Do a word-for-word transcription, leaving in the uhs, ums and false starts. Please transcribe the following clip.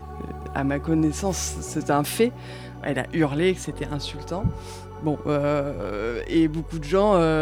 À ma connaissance, c'est un fait. Elle a hurlé que c'était insultant. Bon, euh, et beaucoup de gens... Euh,